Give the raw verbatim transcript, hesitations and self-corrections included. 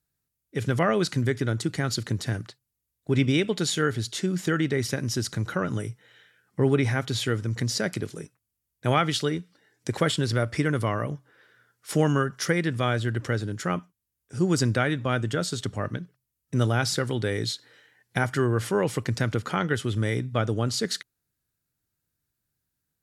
If Navarro is convicted on two counts of contempt, would he be able to serve his two thirty-day sentences concurrently, or would he have to serve them consecutively? Now, obviously, the question is about Peter Navarro, former trade advisor to President Trump, who was indicted by the Justice Department in the last several days after a referral for contempt of Congress was made by the one six